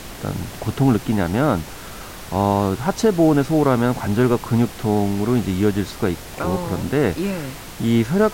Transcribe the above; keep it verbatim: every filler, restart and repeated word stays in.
어떤 고통을 느끼냐면 어, 하체 보온에 소홀하면 관절과 근육통으로 이제 이어질 수가 있고 어, 그런데 예. 이 혈액